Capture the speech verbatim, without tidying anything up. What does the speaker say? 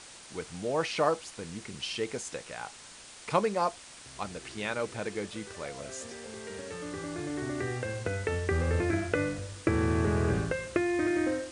with more sharps than you can shake a stick at. Coming up on the Piano Pedagogy playlist.